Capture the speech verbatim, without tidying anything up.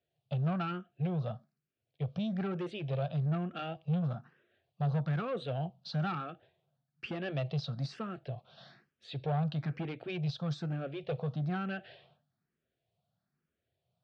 e non ha nulla. Il pigro desidera e non ha nulla, ma l'operoso sarà pienamente soddisfatto. Si può anche capire qui il discorso nella vita quotidiana.